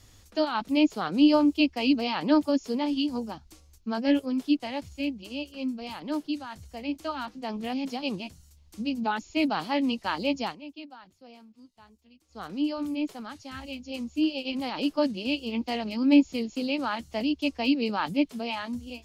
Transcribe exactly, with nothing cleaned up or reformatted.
तो आपने स्वामी ओम के कई बयानों को सुना ही होगा, मगर उनकी तरफ से दिए इन बयानों की बात करें तो आप दंग रह जाएंगे। बिग बॉस से बाहर निकाले जाने के बाद स्वयंभू तांत्रिक स्वामी ओम ने समाचार एजेंसी ए एन आई को दिए इंटरव्यू में सिलसिलेवार तरीके कई विवादित बयान दिए।